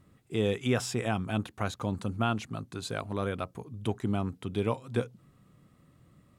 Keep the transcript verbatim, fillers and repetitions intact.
E C M, Enterprise Content Management, det vill säga hålla reda på dokument och de, de,